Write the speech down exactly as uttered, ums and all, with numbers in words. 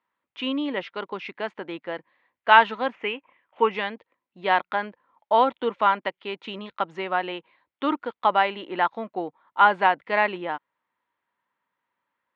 چینی لشکر کو شکست دے کر کاشغر سے خوجند، یارقند اور ترفان تک کے چینی قبضے والے ترک قبائلی علاقوں کو آزاد کرا لیا۔